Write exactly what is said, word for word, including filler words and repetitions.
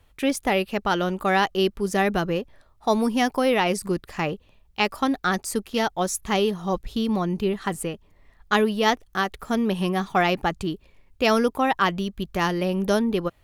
ত্ৰিছ তাৰিখে পালন কৰা এই পূজাৰ বাবে সমূহীয়াকৈ ৰাইজ গোট খাই এখন আঠচুকীয়া অস্থায়ী হপী মন্দিৰ সাজে আৰু ইয়াত আঠখন মেহেঙা শৰাই পাতি তেওঁলোকৰ আদি পিতা লেংডন দেৱতাক